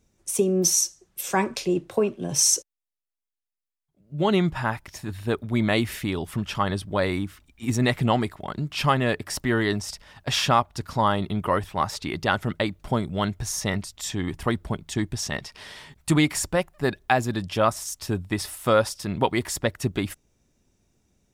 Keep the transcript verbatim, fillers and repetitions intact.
seems frankly pointless. One impact that we may feel from China's wave is an economic one. China experienced a sharp decline in growth last year, down from eight point one percent to three point two percent. Do we expect that as it adjusts to this first and what we expect to be